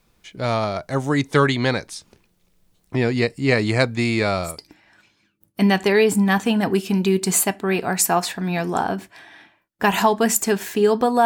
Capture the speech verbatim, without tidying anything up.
uh, every thirty minutes. You know, yeah, yeah, you had the... Uh, and that there is nothing that we can do to separate ourselves from your love. God, help us to feel beloved.